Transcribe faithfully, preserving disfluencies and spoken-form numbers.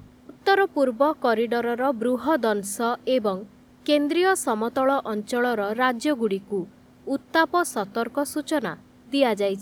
ଉତ୍ତର ପୂର୍ବ କରିଡରର ବୃହଦଂଶ ଏବଂ କେନ୍ଦ୍ରୀୟ ସମତଳ ଅଞ୍ଚଳର ରାଜ୍ୟଗୁଡ଼ିକୁ ଉତ୍ତାପ ସତର୍କ ସୂଚନା ଦିଆଯାଇଛି ।